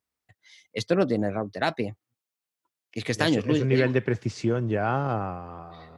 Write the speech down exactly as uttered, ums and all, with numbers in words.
Esto no tiene Raw terapia. Es que está años luz. Es un nivel de precisión ya...